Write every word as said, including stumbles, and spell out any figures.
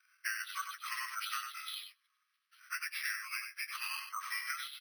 It's like a calmer status. And you can't really be calm or focused.